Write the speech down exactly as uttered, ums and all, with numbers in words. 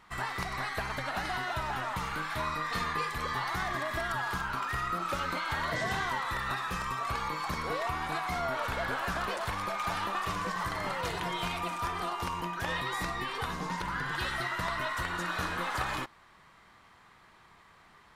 자, 간다. 아, 좋다. 좋다.